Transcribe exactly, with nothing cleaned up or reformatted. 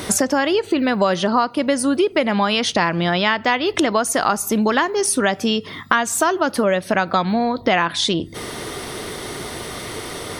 ستاره فیلم واژه‌ها که به زودی به نمایش در می‌آید در یک لباس آستین بلند صورتی از سالواتور فراگامو درخشید.